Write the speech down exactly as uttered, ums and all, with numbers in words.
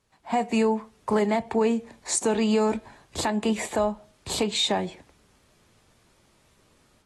Heddiw, glynebwy, storiwr, llangeitho, lleisiau.